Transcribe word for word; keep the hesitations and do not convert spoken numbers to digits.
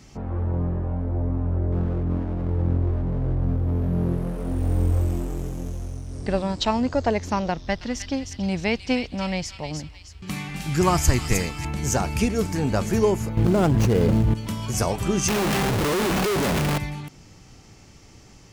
Градоначалникот Александар Петрески ни вети, но не исполни. Гласајте за Кирил Трендавилов Нанче. Заокружи број еден.